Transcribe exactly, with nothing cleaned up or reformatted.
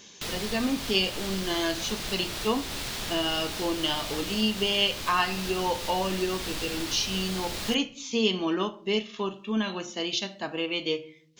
Praticamente un soffritto eh, con olive, aglio, olio, peperoncino, prezzemolo. Per fortuna questa ricetta prevede